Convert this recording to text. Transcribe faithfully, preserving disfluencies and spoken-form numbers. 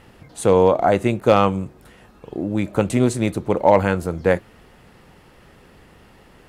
So I think um, we continuously need to put all hands on deck.